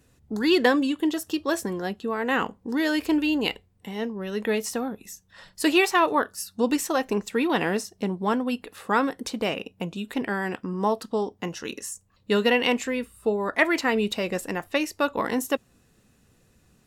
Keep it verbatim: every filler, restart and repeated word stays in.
read them, you can just keep listening like you are now. Really convenient and really great stories. So here's how it works. We'll be selecting three winners in one week from today, and you can earn multiple entries. You'll get an entry for every time you tag us in a Facebook or Insta